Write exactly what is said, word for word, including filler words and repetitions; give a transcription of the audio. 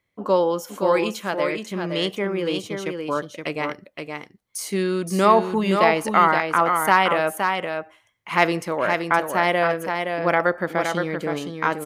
goals for goals each other for each to other, make your relationship, make your relationship work again, work again. To, to know who you know guys who are you guys outside, are, outside of, of having to work, having to outside, work, of outside of whatever profession, whatever you're, profession doing, you're doing,